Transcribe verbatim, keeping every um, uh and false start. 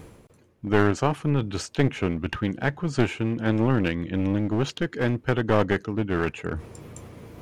There is often a distinction between acquisition and learning in linguistic and pedagogic literature.